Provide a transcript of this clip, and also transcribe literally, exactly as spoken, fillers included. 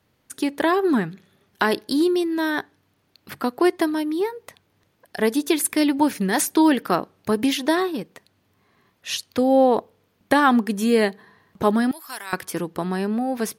травмы, а именно в какой-то момент родительская любовь настолько побеждает, что там, где по моему характеру, по моему